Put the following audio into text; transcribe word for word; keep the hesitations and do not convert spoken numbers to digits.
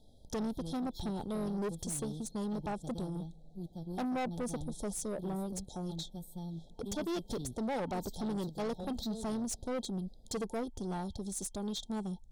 Denny became a partner and lived to see his name above the door, and Rob was a professor at Lawrence College. But Teddy eclipsed them all by becoming an eloquent and famous clergyman, to the great delight of his astonished mother.